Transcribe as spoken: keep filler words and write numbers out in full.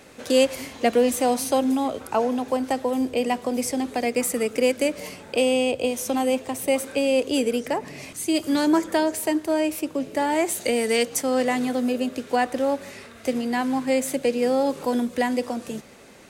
Que la provincia de Osorno aún no cuenta con eh, las condiciones para que se decrete eh, eh, zona de escasez eh, hídrica. Sí, no hemos estado exentos de dificultades. Eh, de hecho, el año dos mil veinticuatro terminamos ese periodo con un plan de contingencia.